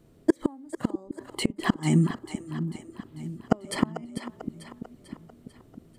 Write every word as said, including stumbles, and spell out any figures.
This poem is called To Time. Oh, time,